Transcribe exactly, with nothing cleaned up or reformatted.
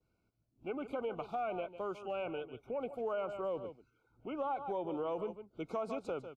Then we come in behind that first laminate with twenty-four ounce roving. We like woven roving because it's a